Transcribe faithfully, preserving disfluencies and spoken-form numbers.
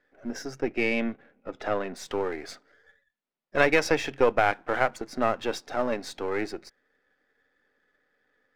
And this is the game of telling stories. And I guess I should go back. Perhaps it's not just telling stories, it's